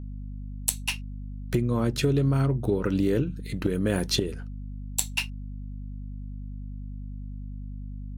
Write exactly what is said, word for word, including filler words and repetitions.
Pingo achole mar gor liel e dwe me achiel.